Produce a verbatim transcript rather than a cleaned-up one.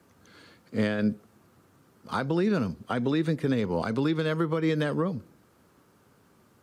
And I believe in him. I believe in Knebel. I believe in everybody in that room.